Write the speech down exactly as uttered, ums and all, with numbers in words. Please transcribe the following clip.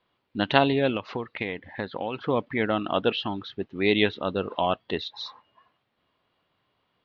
Natalia Lafourcade has also appeared on other songs with various other artists.